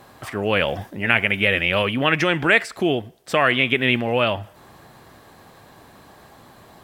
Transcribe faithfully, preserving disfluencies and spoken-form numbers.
off your oil, and you're not going to get any. Oh, you want to join BRICS? Cool. Sorry, you ain't getting any more oil.